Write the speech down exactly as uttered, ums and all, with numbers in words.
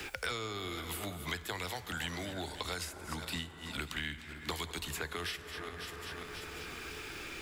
Euh, vous mettez en avant que l'humour reste l'outil le plus dans votre petite sacoche.